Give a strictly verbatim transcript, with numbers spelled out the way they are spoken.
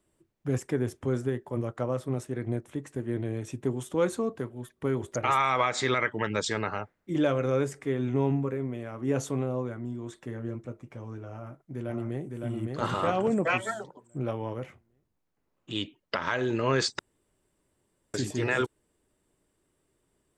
Ves que después de cuando acabas una serie en Netflix te viene, si te gustó eso, te gus- puede gustar esto. Ah, va, sí, la recomendación, ajá. Y la verdad es que el nombre me había sonado de amigos que habían platicado de la, del anime y pues dije, ah, Ajá. bueno, pues la voy a ver. Y tal, ¿no? Está, Sí, si sí, tiene es, algo